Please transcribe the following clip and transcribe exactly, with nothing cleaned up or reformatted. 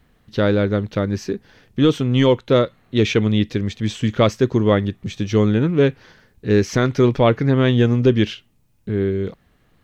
hikayelerden bir tanesi. Biliyorsun New York'ta yaşamını yitirmişti. Bir suikaste kurban gitmişti John Lennon ve e, Central Park'ın hemen yanında bir e,